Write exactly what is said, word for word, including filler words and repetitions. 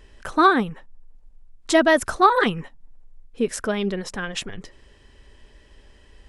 "Klein! Jabez Klein!" he exclaimed in astonishment.